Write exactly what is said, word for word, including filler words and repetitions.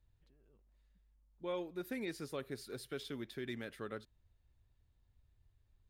Well, the thing is, is like, especially with two D Metroid, I just